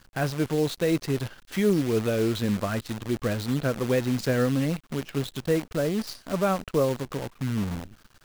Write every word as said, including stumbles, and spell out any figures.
As before stated, few were those invited to be present at the wedding ceremony, which was to take place about twelve o'clock noon.